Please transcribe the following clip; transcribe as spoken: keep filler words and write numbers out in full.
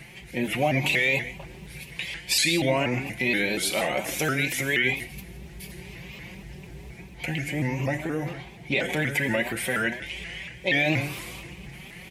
is one K. C one is uh, thirty-three. thirty-three micro? Yeah, thirty-three microfarad. And